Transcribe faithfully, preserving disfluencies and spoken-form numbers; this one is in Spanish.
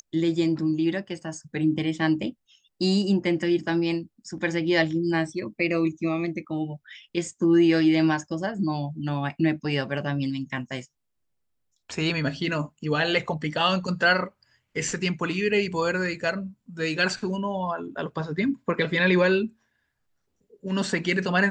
leyendo un libro que está súper interesante y intento ir también súper seguido al gimnasio, pero últimamente como estudio y demás cosas, no, no, no he podido, pero también me encanta eso. Sí, me imagino. Igual es complicado encontrar ese tiempo libre y poder dedicar, dedicarse uno al- a, los pasatiempos, porque al final igual uno se quiere tomar